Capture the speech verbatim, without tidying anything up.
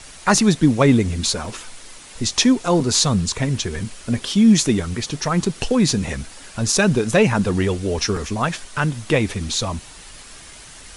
As he was bewailing himself, his two elder sons came to him and accused the youngest of trying to poison him, and said that they had the real water of life and gave him some.